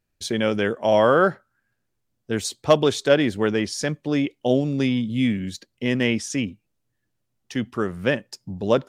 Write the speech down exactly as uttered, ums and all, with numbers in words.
So, you know, there are, there's published studies where they simply only used N A C to prevent blood